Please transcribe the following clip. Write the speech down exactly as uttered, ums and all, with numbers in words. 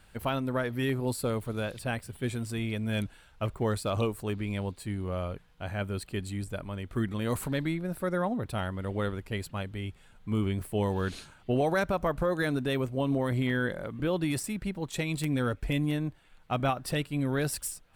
and finding the right vehicle, so for that tax efficiency, and then, of course, uh, hopefully being able to uh, have those kids use that money prudently, or for maybe even for their own retirement, or whatever the case might be moving forward. Well, we'll wrap up our program today with one more here. Uh, Bill, do you see people changing their opinion about taking risks